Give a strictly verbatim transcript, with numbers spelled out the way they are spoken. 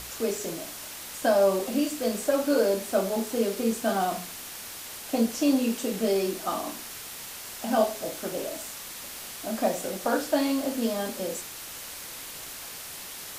twisting it. So he's been so good, so we'll see if he's going to continue to be um, helpful for this. Okay, so the first thing again is